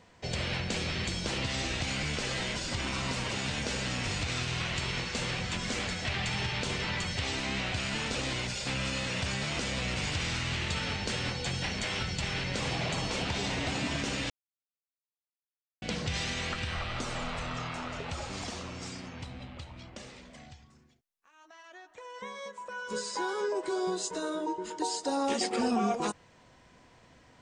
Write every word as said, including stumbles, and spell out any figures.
The sun goes down, the stars come up.